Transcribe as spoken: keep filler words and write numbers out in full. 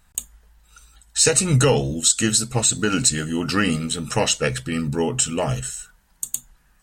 Setting goals gives the possibility of your dreams and prospects being brought to life.